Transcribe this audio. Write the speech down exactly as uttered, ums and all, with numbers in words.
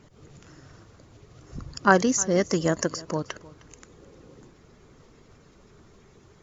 алиса это яндекс бот